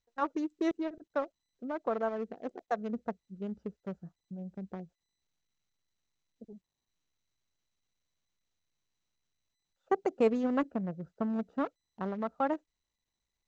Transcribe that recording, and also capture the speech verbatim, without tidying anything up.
No, sí, sí es cierto. No me acordaba de esa. Esa también está bien chistosa. Me encanta esa. Sí. Fíjate que vi una que me gustó mucho. A lo mejor es